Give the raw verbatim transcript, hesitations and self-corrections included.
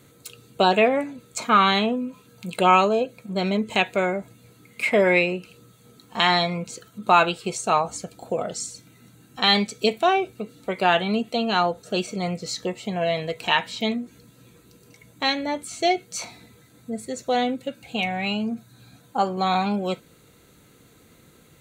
butter, thyme, garlic, lemon pepper, curry, and barbecue sauce, of course. And if I forgot anything, I'll place it in the description or in the caption. And that's it. This is what I'm preparing along with